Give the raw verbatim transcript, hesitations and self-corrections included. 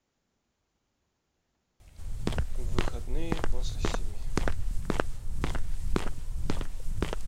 Выходные после семи.